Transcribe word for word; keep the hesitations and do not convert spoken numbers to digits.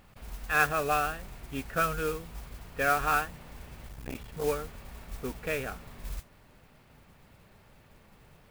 Ahalai, Yikonu, Derahai, Mishmor, Bukeha.